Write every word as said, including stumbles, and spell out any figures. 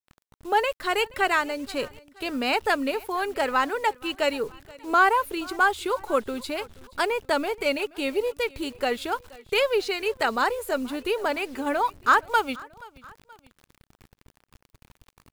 મને ખરેખર આનંદ છે કે મેં તમને ફોન કરવાનું નક્કી કર્યું. મારા ફ્રિજમાં શું ખોટું છે અને તમે તેને કેવી રીતે ઠીક કરશો તે વિશેની તમારી સમજૂતી મને ઘણો આત્મવિશ્વાસ